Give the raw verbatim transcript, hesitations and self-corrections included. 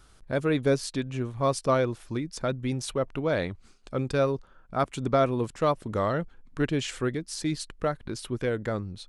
Every vestige of hostile fleets had been swept away, until, after the Battle of Trafalgar, British frigates ceased practice with their guns.